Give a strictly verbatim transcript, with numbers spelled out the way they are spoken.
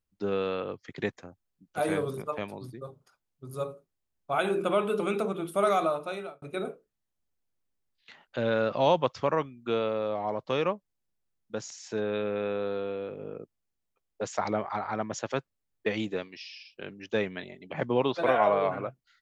فكرتها. انت ايوه فاهم فاهم بالظبط قصدي؟ بالظبط بالظبط. وعلي انت برضو، طب انت كنت بتتفرج على طاير قبل كده؟ اه آه، بتفرج آه على طايرة، بس آه بس على على على مسافات بعيدة، مش مش دايما يعني. بحب برضه اتفرج على سريع قوي على يعني.